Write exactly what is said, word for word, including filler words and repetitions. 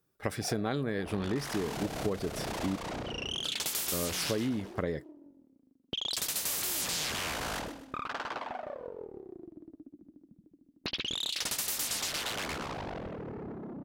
профессиональные журналисты уходят и э, свои проекты.